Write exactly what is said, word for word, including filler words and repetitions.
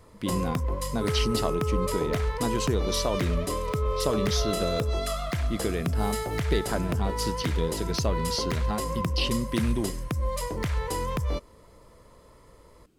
兵啊，那个清朝的军队啊，那就是有个少林少林寺的一个人，他背叛了他自己的这个少林寺，他引清兵入。